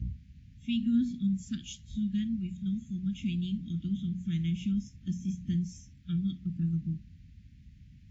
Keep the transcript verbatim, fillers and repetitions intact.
Figures on such students with no formal training or those on financial assistance are not available.